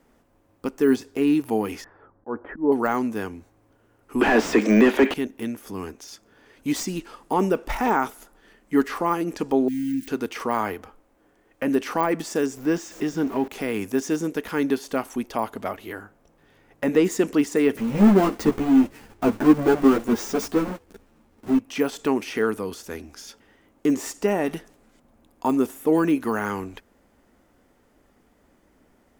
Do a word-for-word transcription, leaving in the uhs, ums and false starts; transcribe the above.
But there's a voice or two around them who has significant influence. You see, on the path, you're trying to belong to the tribe. And the tribe says, this isn't okay. This isn't the kind of stuff we talk about here. And they simply say, if you want to be a good member of this system, we just don't share those things. Instead, on the thorny ground,